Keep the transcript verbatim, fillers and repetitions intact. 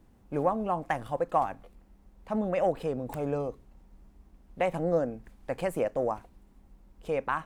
หรือว่ามึงลองแต่งเขาไปก่อนถ้ามึงไม่โอเคมึงค่อยเลิกได้ทั้งเงินแต่แค่เสียตัวโอเคปะ